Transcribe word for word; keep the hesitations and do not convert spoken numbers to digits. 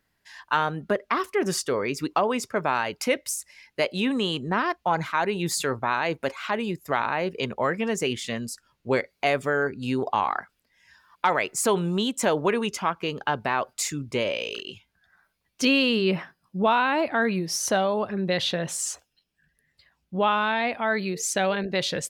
Um, but after the stories, we always provide tips that you need, not on how do you survive, but how do you thrive in organizations wherever you are. All right. So Mita, what are we talking about today? D, why are you so ambitious? Why are you so ambitious?